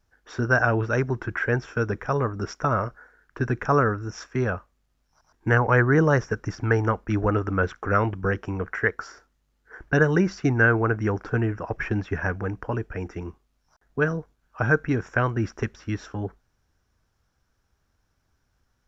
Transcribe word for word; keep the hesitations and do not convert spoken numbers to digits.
so that I was able to transfer the color of the star to the color of the sphere. Now I realize that this may not be one of the most groundbreaking of tricks, but at least you know one of the alternative options you have when polypainting. Well, I hope you have found these tips useful.